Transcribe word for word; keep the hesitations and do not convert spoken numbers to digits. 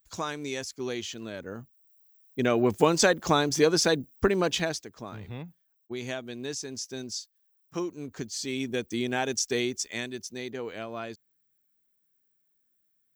climb the escalation ladder. You know, if one side climbs, the other side pretty much has to climb. Mm-hmm. We have, in this instance, Putin could see that the United States and its NATO allies